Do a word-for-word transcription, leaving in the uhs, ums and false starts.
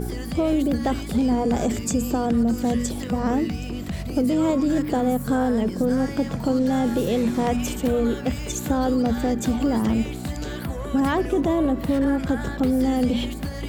قم بالضغط على اختصار مفاتيح العام، وبهذه الطريقة نكون قد قمنا بإنهاء تفعيل اختصار مفاتيح العام، وهكذا نكون قد قمنا